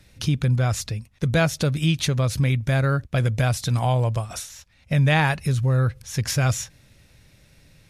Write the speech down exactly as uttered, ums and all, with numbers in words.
Keep investing. The best of each of us made better by the best in all of us. And that is where success